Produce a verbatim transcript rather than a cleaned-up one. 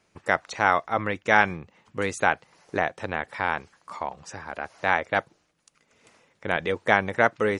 กับชาวอเมริกันบริษัทและธนาคารของสหรัฐได้ครับขณะเดียวกันนะครับบริ